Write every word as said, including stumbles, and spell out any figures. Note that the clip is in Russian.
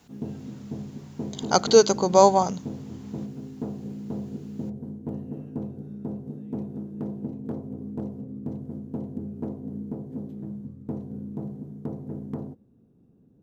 а кто такой болван?